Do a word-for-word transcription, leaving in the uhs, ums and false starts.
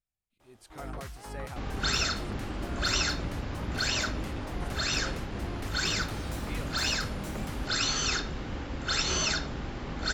It's kind of hard to say how